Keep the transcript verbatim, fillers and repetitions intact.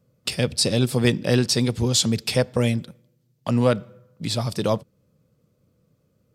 Cap til alle forvent, alle tænker på os som et Cap-brand, og nu har vi så haft et op